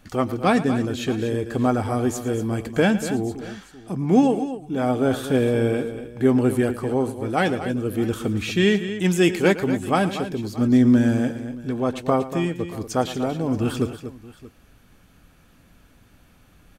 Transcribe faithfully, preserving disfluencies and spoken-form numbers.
טראמפ וביידן, אלא של קמאלה האריס ומייק פנס. הוא אמור לערך ביום רביעי הקרוב בלילה, בין רביעי לחמישי. אם זה יקרה, כמובן שאתם מוזמנים לוואץ' פארטי בקבוצה שלנו, המדריך